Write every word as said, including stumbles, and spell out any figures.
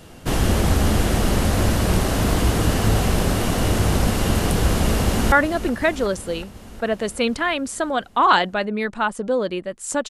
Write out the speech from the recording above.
Starting up incredulously, but at the same time somewhat awed by the mere possibility that such